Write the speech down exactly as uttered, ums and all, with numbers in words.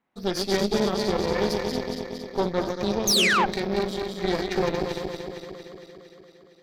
descienden hacia el oeste, convertidos en pequeños riachuelos.